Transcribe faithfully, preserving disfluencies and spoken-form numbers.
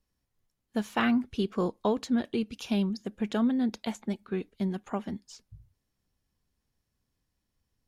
The Fang people ultimately became the predominant ethnic group in the province.